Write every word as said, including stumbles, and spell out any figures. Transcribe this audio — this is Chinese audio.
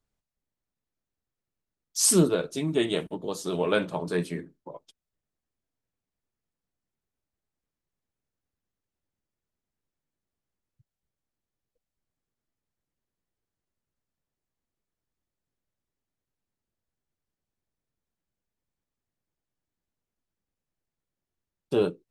是的，经典也不过时，我认同这句。是